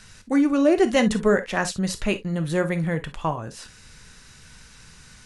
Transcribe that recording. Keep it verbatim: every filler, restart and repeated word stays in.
"Were you related then to Birch?" asked Miss Peyton, observing her to pause.